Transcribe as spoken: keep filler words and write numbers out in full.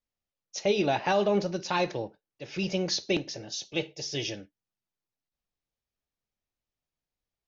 Taylor held onto the title, defeating Spinks in a split decision.